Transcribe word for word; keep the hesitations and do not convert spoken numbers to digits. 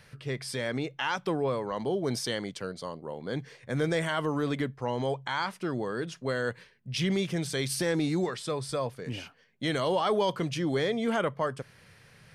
kick Sami at the Royal Rumble when Sami turns on Roman. And then they have a really good promo afterwards where Jimmy can say, Sami, you are so selfish. Yeah. You know, I welcomed you in. You had a part to